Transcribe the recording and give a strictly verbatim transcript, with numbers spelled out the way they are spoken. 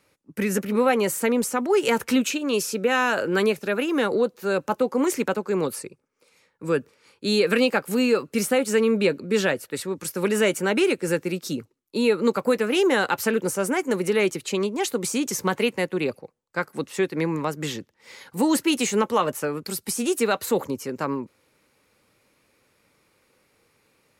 за пребывание с самим собой и отключение себя на некоторое время от потока мыслей, потока эмоций. Вот. И, вернее, как, вы перестаете за ним бег, бежать. То есть вы просто вылезаете на берег из этой реки и, ну, какое-то время абсолютно сознательно выделяете в течение дня, чтобы сидеть и смотреть на эту реку, как вот все это мимо вас бежит. Вы успеете еще наплаваться, вы просто посидите и вы обсохнете там.